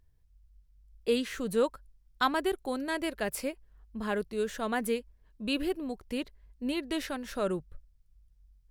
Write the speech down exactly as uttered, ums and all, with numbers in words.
এই সুযোগ আমাদের কন্যাদের কাছে ভারতীয় সমাজে বিভেদমুক্তির নিদর্শনস্বরূপ।